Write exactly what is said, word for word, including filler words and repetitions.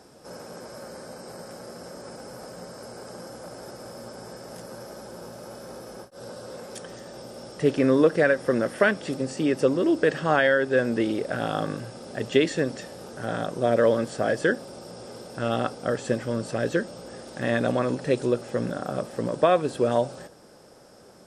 Taking a look at it from the front, you can see it's a little bit higher than the um, adjacent uh, lateral incisor, uh, or central incisor. And I want to take a look from, uh, from above as well.